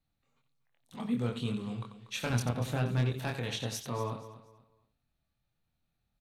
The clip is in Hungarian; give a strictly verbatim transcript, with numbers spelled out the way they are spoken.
amiből kiindulunk. És Ferenc pápa fel, meg, felkereste ezt a